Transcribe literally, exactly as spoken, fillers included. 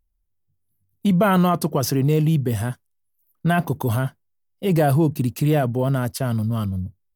Ibe anọ atụkwasịrị n'elu ibe ha, n'akụkụ ha, ị ga-ahụ okirikiri abụọ na-acha anụnụ anụnụ.